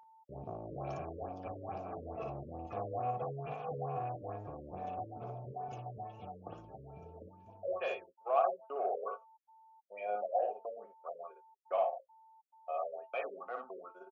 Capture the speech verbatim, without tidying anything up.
Okay, right door, when all the noise from it is gone. Uh, we may remember this